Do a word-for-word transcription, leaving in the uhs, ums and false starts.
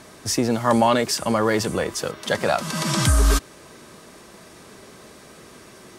Season harmonics on my razor blade, so check it out.